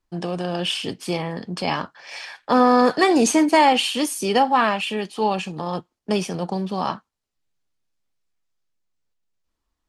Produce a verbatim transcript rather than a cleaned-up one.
很多的时间，这样。嗯，那你现在实习的话是做什么类型的工作啊？